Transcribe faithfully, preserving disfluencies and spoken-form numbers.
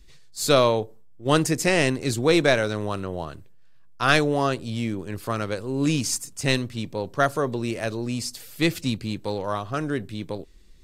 So one to ten is way better than one to one. I want you in front of at least ten people, preferably at least fifty people or one hundred people.